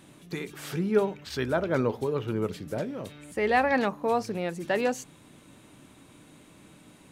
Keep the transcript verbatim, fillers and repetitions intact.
¿Este frío se largan los Juegos Universitarios? Se largan los Juegos Universitarios